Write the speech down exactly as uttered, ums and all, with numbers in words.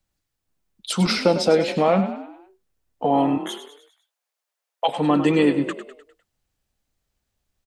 Zustand, sage ich mal. Und auch wenn man Dinge eben tut,